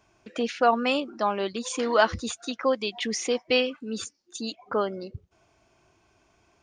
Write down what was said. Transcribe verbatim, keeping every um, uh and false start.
Il a été formé dans le Liceo Artistico de Giuseppe Misticoni.